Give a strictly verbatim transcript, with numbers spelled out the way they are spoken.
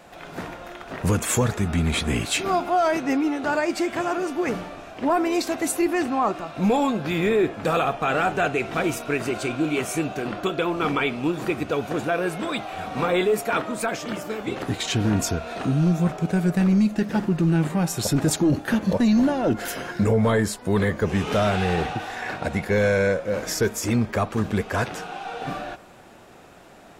Văd foarte bine și de aici. Oh, vai de mine, dar aici e ca la război. Oamenii ăștia te strivesc, nu alta. Mon Dieu, dar la parada de paisprezece iulie sunt întotdeauna mai mulți decât au fost la război. Mai ales că acum s-a și izbăvit. Excelență, nu vor putea vedea nimic de capul dumneavoastră. Sunteți cu un cap mai înalt. Nu mai spune, capitane. Adică să țin capul plecat?